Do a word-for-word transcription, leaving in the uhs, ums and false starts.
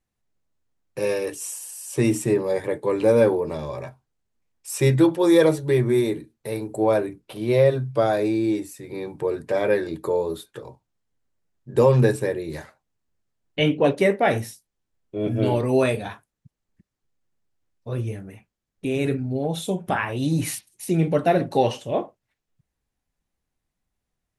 Eh, sí, sí, me recordé de una hora. Si tú pudieras vivir en cualquier país sin importar el costo, ¿dónde sería? En cualquier país. Ujú. Noruega. Óyeme, qué hermoso país, sin importar el costo.